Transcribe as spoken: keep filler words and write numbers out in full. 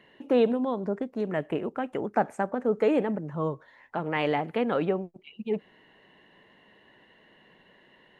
Kim đúng không? Thư ký Kim là kiểu có chủ tịch xong có thư ký thì nó bình thường. Còn này là cái nội dung kiểu như